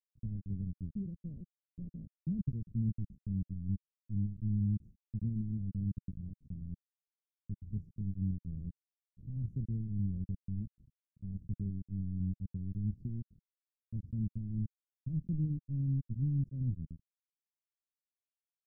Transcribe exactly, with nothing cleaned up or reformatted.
So we're going to speed up all weather into this to make it springtime, and that means women are going to be outside existing in the world, possibly in yoga pants, possibly in a bathing suit of some kind, possibly in jeans and a hoodie.